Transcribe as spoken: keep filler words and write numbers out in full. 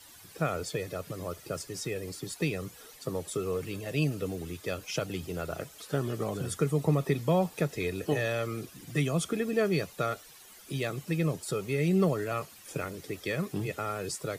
här så är det att man har ett klassificeringssystem som också då ringar in de olika schablerna där. Stämmer bra det. Så ska du få komma tillbaka till. Mm. Det jag skulle vilja veta egentligen också, vi är i norra Frankrike, mm. vi är strax